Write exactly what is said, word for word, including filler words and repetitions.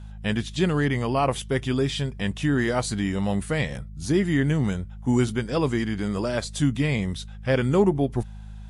and it's generating a lot of speculation and curiosity among fans. Xavier Newman, who has been elevated in the last two games, had a notable performance